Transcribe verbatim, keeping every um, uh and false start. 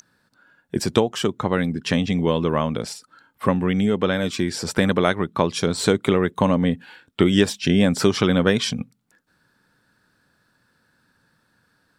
It's a talk show covering the changing world around us, from renewable energy, sustainable agriculture, circular economy, to E S G and social innovation.